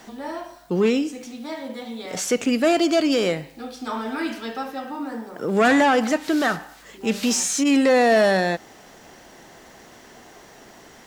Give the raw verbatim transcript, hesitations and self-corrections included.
L'heure, oui. C'est que l'hiver est derrière. C'est que l'hiver est derrière. Donc normalement, il ne devrait pas faire beau maintenant. Voilà, exactement. Et puis si le...